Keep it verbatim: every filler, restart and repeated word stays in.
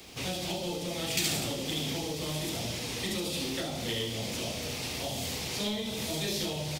但是透过中央市场，我建议透过中央市场去做实干的动作，哦，所以我在想。